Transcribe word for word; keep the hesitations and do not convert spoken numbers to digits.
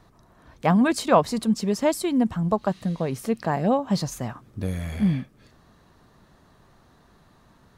약물 치료 없이 좀 집에서 할 수 있는 방법 같은 거 있을까요? 하셨어요. 네. 음.